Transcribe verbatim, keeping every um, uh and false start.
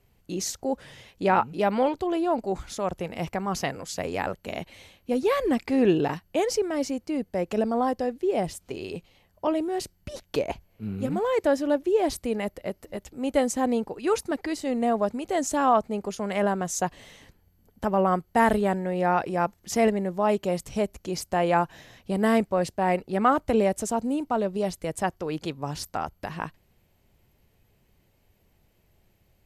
isku. Ja, mm. ja mulla tuli jonkun sortin ehkä masennus sen jälkeen. Ja jännä kyllä, ensimmäisiä tyyppejä, kelle mä laitoin viestiä, oli myös Pike. Mm. Ja mä laitoin sulle viestin, että et, et miten sä, niinku, just mä kysyin neuvoa, että miten sä oot niinku sun elämässä tavallaan pärjännyt ja, ja selvinnyt vaikeista hetkistä ja, ja näin poispäin. Ja mä ajattelin, että sä saat niin paljon viestiä, että sä et tuu ikin vastaa tähän.